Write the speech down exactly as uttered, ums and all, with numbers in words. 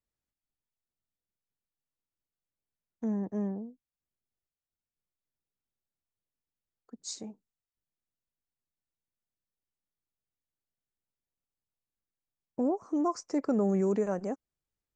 응, 응. 그치. 어? 함박 스테이크 너무 요리 아니야?